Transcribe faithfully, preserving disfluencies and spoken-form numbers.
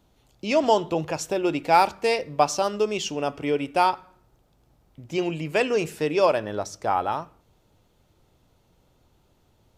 Io monto un castello di carte basandomi su una priorità di un livello inferiore nella scala